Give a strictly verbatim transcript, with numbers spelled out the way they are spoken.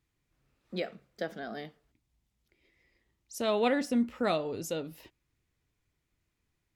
Yeah, definitely. So what are some pros of